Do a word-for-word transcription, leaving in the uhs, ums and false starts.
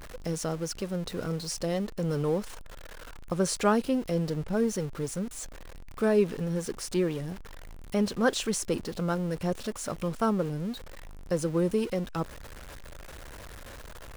as I was given to understand in the north, of a striking and imposing presence, grave in his exterior, and much respected among the Catholics of Northumberland as a worthy and up